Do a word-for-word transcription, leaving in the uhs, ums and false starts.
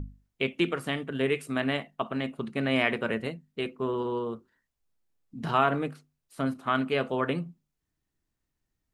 Eighty percent lyrics मैंने अपने खुद के नए ऐड करे थे, एक धार्मिक संस्थान के अकॉर्डिंग।